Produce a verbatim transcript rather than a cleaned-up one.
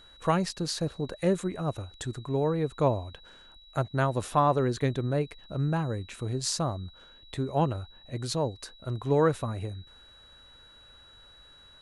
Christ has settled every other to the glory of God, and now the Father is going to make a marriage for his Son to honor, exalt, and glorify him.